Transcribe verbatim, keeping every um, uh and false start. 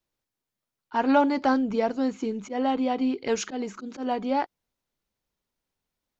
Arlo honetan diharduen zientzialariari euskal hizkuntzalaria esaten zaio.